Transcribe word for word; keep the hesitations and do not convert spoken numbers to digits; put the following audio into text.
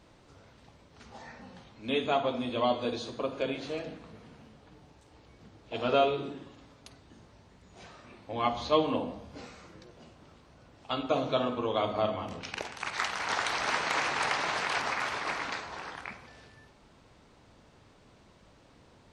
નેતા પદની જવાબદારી સુપ્રત કરી છે એ બદલ હું આપ સૌનો અંતઃકરણપૂર્વક આભાર માનું છું.